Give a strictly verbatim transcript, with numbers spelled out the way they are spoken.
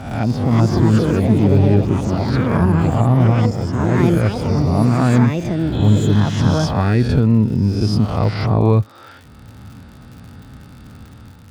Transformationsperspektive hier durch das ein und im zweiten ein bisschen drauf schaue,